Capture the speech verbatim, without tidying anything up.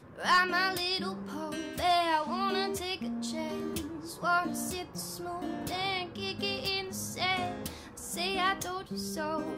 I'm a little pole bear, I wanna take a chance. Wanna sip the smoke, then kick it in the sand. I say I told you so.